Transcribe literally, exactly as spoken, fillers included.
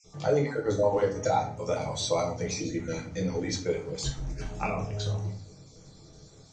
I think Kirk was all the way at the top of the house, so I don't think she's even in the least bit at risk. I don't think so.